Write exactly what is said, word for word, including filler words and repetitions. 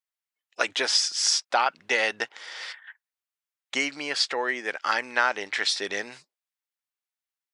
Like, just stopped dead, gave me a story that I'm not interested in,